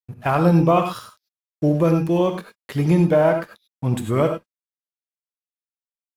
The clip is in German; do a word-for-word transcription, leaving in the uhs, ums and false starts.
Erlenbach, Obernburg, Klingenberg und Wörth